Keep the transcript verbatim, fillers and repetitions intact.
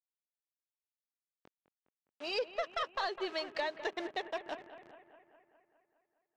Sí, sí me encantan.